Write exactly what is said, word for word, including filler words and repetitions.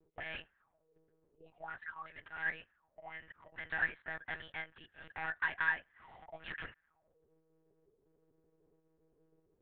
They want to call the guy when Lindari spelled M E N D A R I I. You can